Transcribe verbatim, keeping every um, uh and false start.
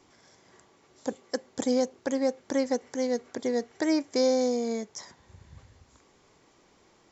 привет привет привет привет привет привет